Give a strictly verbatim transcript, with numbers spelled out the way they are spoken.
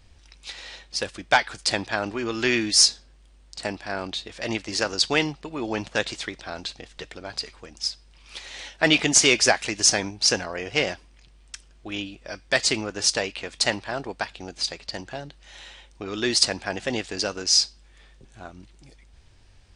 So if we back with ten pounds, we will lose ten pounds if any of these others win, but we will win thirty-three pounds if Diplomatic wins. And you can see exactly the same scenario here. We are betting with a stake of ten pounds, or backing with a stake of ten pounds. We will lose ten pounds if any of those others um,